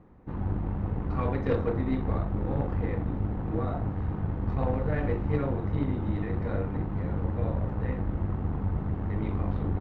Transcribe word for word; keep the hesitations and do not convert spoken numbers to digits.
เขาไปเจอคนที่ดีกว่าผมก็โอเคว่าเขาได้ไปเที่ยวที่ดีๆด้วยกันอะไรอย่างเงี้ยแล้วก็ได้ได้มีความสุข